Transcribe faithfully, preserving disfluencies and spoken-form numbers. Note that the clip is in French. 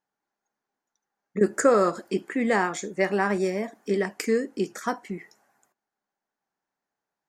Le corps est plus large vers l'arrière et la queue est trapue.